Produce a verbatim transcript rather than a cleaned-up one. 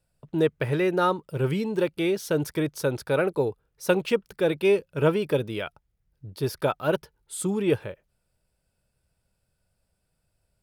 अपने पहले नाम रवींद्र के संस्कृत संस्करण को संक्षिप्त करके रवि कर दिया, जिसका अर्थ सूर्य है।